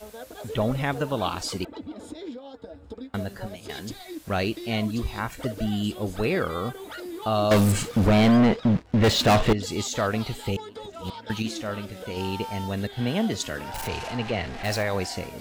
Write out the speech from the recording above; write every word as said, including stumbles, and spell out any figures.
don't have the velocity on the command, right? And you have to be aware of when the stuff is, is starting to fade, the energy is starting to fade, and when the command is starting to fade. And again, as I always say,